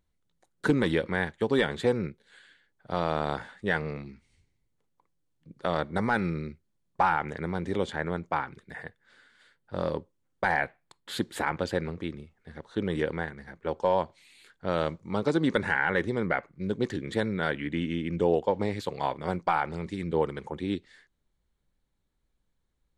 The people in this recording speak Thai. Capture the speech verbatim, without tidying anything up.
ขึ้นมาเยอะมากยกตัวอย่างเช่นเอ่ออย่างเอ่อน้ำมันปาล์มเนี่ยน้ำมันที่เราใช้น้ำมันปาล์มเนี่ยนะฮะเอ่อแปดสิบสามเปอร์เซ็นต์ทั้งปีนี้นะครับขึ้นมาเยอะมากนะครับแล้วก็เอ่อมันก็จะมีปัญหาอะไรที่มันแบบนึกไม่ถึงเช่นเอ่ออยู่ดีอินโดก็ไม่ให้ส่งออกน้ำมันปาล์มทั้งที่อินโดเนี่ยเป็นคนที่